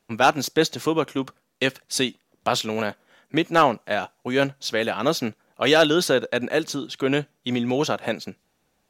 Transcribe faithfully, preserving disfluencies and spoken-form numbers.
om verdens bedste fodboldklub, F C Barcelona. Mit navn er Ryan Svale Andersen, og jeg er ledsaget af den altid skønne Emil Mozart Hansen.